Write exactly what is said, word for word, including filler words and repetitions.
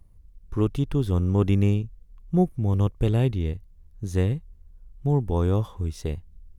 প্ৰতিটো জন্মদিনেই মোক মনত পেলাই দিয়ে যে মোৰ বয়স হৈছে।